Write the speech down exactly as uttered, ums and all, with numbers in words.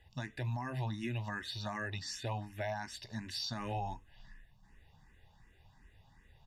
like the Marvel universe is already so vast and so